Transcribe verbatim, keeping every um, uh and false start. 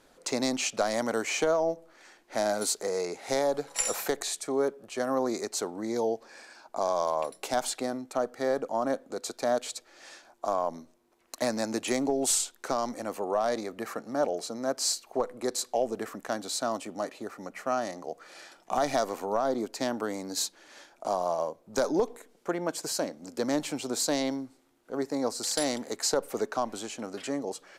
ten inch diameter shell, has a head affixed to it. Generally it's a real uh, calfskin type head on it that's attached. Um, and then the jingles come in a variety of different metals, and that's what gets all the different kinds of sounds you might hear from a triangle. I have a variety of tambourines uh, that look pretty much the same. The dimensions are the same, everything else the same, except for the composition of the jingles.